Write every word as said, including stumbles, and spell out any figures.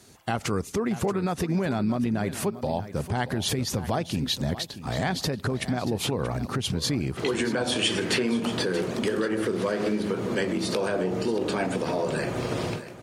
After a thirty-four to nothing win on Monday Night Football, the Packers face the Vikings next. I asked head coach Matt LaFleur on Christmas Eve. What was your message to the team to get ready for the Vikings, but maybe still having a little time for the holiday?